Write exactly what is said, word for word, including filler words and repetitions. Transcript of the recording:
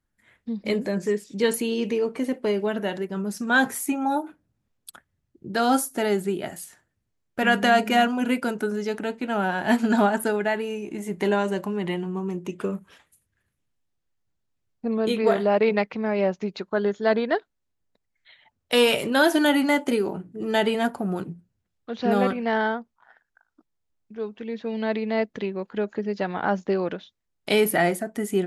Ujú. Entonces, yo sí digo que se puede guardar, digamos, máximo dos, tres días. Pero te va a quedar Mm, muy rico, entonces yo creo que no va, no va a sobrar y, y sí te lo vas a comer en un momentico. se me olvidó Igual. la harina que me habías dicho. ¿Cuál es la harina? Eh, no es una harina de trigo, una harina común. O sea, la No, harina, yo utilizo una harina de trigo, creo que se llama Haz de Oros. esa, esa te sirve.